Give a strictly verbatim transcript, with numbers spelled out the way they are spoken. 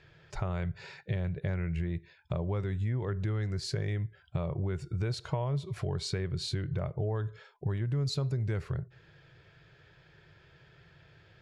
time and energy. Uh, whether you are doing the same uh, with this cause for save a suit dot org or you're doing something different,